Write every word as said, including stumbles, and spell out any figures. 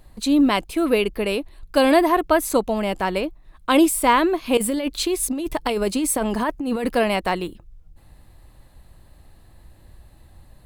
ऐवजी मॅथ्यू वेडकडे कर्णधारपद सोपवण्यात आले आणि सॅम हेझलेटची स्मिथऐवजी संघात निवड करण्यात आली.